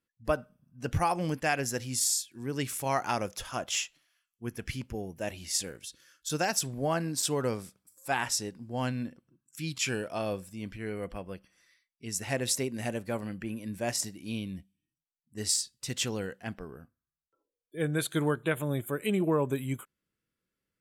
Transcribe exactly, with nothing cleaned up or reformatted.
but the problem with that is that he's really far out of touch with the people that he serves. So that's one sort of facet, one feature of the Imperial Republic, is the head of state and the head of government being invested in this titular emperor. And this could work definitely for any world that you